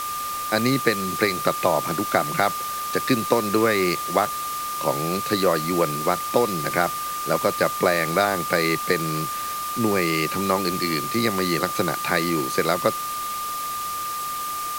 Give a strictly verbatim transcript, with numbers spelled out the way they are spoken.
อันนี้เป็นเพลงตัดต่อพันธุกรรมครับจะขึ้นต้นด้วยวรรคของทยอยยวนวรรคต้นนะครับแล้วก็จะแปลงร่างไปเป็นหน่วยทำนองอื่นๆที่ยังมีลักษณะไทยอยู่เสร็จแล้วก็